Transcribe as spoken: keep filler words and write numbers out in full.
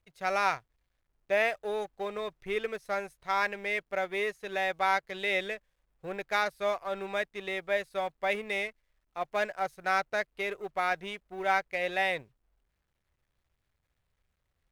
छलाह, तेँ ओ कोनो फिल्म संस्थानमे प्रवेश लयबाक लेल हुनकासँ अनुमति लेबयसँ पहिने अपन स्नातक केर उपाधि पूरा कयलनि।